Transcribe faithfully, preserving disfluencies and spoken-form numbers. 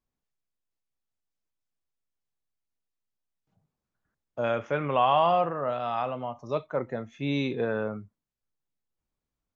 آه، فيلم العار، آه، على ما اتذكر كان فيه آه،